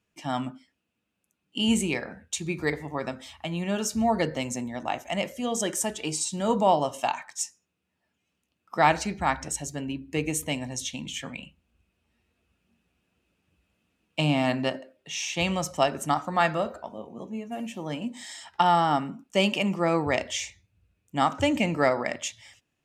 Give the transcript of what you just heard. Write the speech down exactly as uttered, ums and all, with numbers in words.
become easier to be grateful for them. And you notice more good things in your life. And it feels like such a snowball effect. Gratitude practice has been the biggest thing that has changed for me. And shameless plug, it's not for my book, although it will be eventually. Um, Think and Grow Rich. Not Think and Grow Rich.